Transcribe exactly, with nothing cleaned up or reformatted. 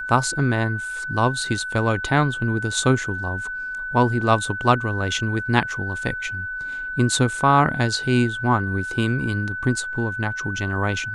Thus a man f loves his fellow townsman with a social love, while he loves a blood relation with natural affection, in so far as he is one with him in the principle of natural generation.